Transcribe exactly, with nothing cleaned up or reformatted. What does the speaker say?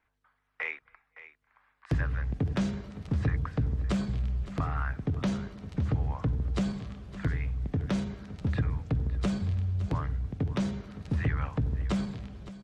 eight, seven, six, five, four, three, two, one, zero.